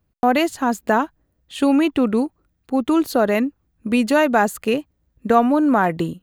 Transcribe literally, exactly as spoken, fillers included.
Naresh Hansda, Sumi Tudu, Putul Soren, Bijoy Baske, Doman Mardi.